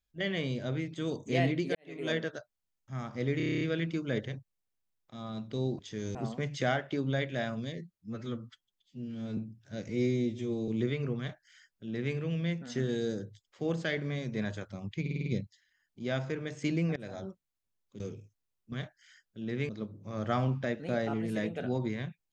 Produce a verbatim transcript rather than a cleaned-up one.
नहीं नहीं, अभी जो या एलईडी का या एलईडी ट्यूबलाइट वाला। आता, हाँ एलईडी वाली ट्यूबलाइट है। आ, तो च- हाँ उसमें चार ट्यूबलाइट लाया हूँ मैं। मतलब न, ये जो लिविंग रूम है, लिविंग रूम में च, हम्म। फोर साइड में देना चाहता हूँ, ठीक है। या फिर मैं सीलिंग में अच्छा। लगा लूँ। मैं लिविंग मतलब राउंड टाइप नहीं, का आपने एलईडी सीलिंग लाइट करा। वो भी है।